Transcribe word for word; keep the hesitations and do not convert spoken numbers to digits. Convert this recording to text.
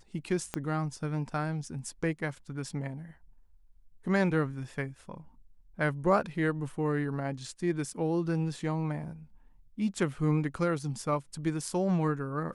he kissed the ground seven times, and spake after this manner. Commander of the faithful, I have brought here before your majesty this old and this young man, each of whom declares himself to be the sole murderer